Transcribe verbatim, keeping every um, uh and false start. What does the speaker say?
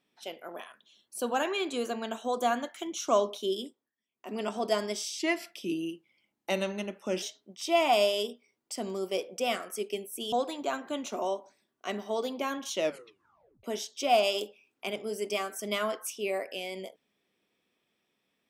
around. So what I'm going to do is I'm going to hold down the control key, I'm going to hold down the shift key, and I'm going to push J to move it down. So you can see holding down control, I'm holding down shift, push J, and it moves it down. So now it's here in